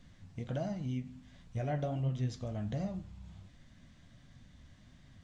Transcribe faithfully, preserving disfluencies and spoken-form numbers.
ఇక్కడ ఈ ఎలా డౌన్లోడ్ చేసుకోవాలంటే